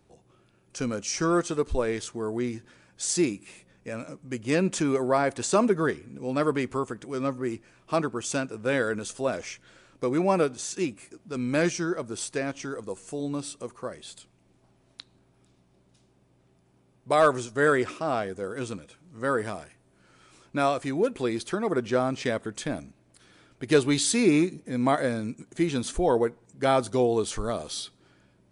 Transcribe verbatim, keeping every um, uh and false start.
to mature to the place where we seek and begin to arrive to some degree. We'll never be perfect. We'll never be one hundred percent there in his flesh. But we want to seek the measure of the stature of the fullness of Christ. Bar is very high there, isn't it? Very high. Now, if you would please, turn over to John chapter ten. Because we see in, Mar- in Ephesians four what God's goal is for us.